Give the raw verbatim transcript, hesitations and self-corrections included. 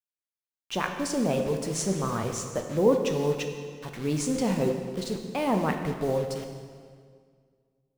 Jack was enabled to surmise that Lord George had reason to hope that an heir might be born to him.